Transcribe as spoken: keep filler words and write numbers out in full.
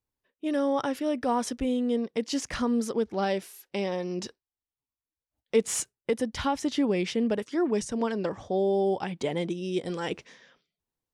You know, I feel like gossiping and it just comes with life and it's it's a tough situation, but if you're with someone and their whole identity and like